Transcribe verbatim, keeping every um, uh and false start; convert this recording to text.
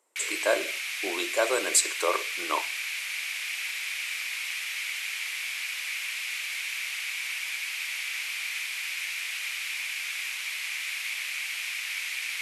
Hospital ubicado en el sector No.